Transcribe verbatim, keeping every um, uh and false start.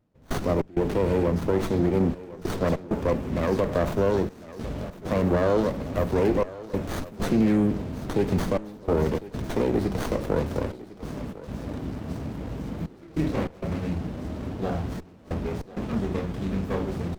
Level four below, unfortunately we didn't kind of hook up, now got that flow, and well, our flow, continue taking stuff forward. Today we get the stuff forward for us. Yeah.